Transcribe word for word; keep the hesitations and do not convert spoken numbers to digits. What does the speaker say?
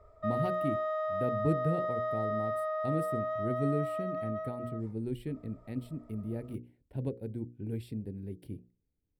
ꯃꯍꯥꯛꯀꯤ ꯗ Buddha or Carl marks ꯑꯃꯁꯨꯡ revolution and counter revolution in ancient ꯏꯟꯗꯤꯌꯥꯒꯤ ꯊꯕꯛ ꯑꯗꯨ ꯂꯣꯏꯁꯤꯟꯗꯅ ꯂꯩꯈꯤ꯫